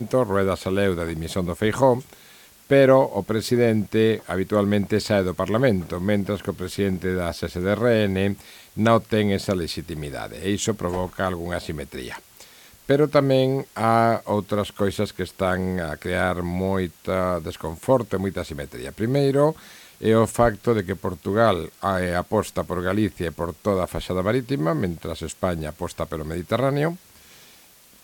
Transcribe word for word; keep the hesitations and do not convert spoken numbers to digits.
Rueda saleu da dimisión do Feijóo, pero o presidente habitualmente sae do Parlamento, mentras que o presidente da S D R N non ten esa legitimidade, e iso provoca algunha asimetría. Pero tamén há outras coisas que están a crear moita desconforto e moita asimetría. Primeiro, é o facto de que Portugal aposta por Galicia e por toda a fachada marítima, mentras España aposta pelo Mediterráneo.